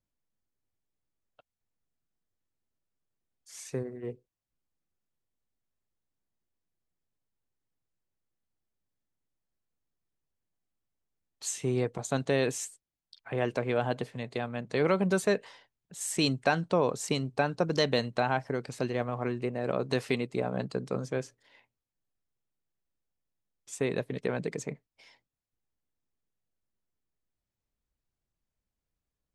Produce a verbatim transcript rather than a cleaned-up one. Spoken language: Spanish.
Sí, sí, es bastante, es- hay altas y bajas definitivamente. Yo creo que entonces, sin tanto, sin tantas desventajas, creo que saldría mejor el dinero, definitivamente. Entonces, sí, definitivamente que sí.